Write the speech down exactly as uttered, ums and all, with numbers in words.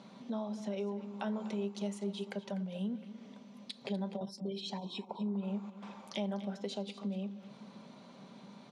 Nossa, eu anotei aqui essa dica também, que eu não posso deixar de comer. É, não posso deixar de comer